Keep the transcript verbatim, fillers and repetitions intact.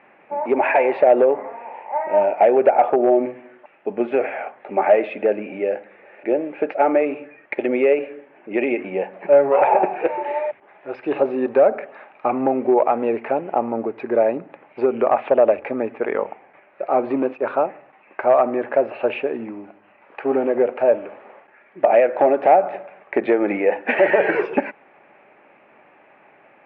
يمحيش له أيودع أخوهم ببزح كمحيش دليئة جن فتعمي كلمية يريئة اسكي حزي داك أمونغو أمريكان أمونغو تجراين زلوا أفلا لا كم يتريو أبزي متأخا كا أمريكا زحشيو تولو نجار تالو بعير كونتات كجمرية